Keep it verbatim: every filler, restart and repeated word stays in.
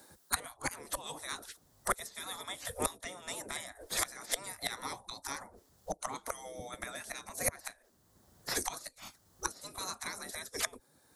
Ai, meu pai é muito louco, ligado? Porque esse ano eu realmente não tenho nem ideia de fazer Rafinha, Yamal, Lautaro, o próprio Embeleza, não sei o que vai ser. Se fosse há cinco anos atrás, a gente estaria discutindo